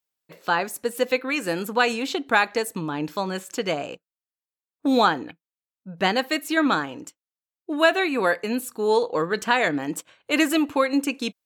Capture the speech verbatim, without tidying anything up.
Five specific reasons why you should practice mindfulness today. one. Benefits your mind. Whether you are in school or retirement, it is important to keep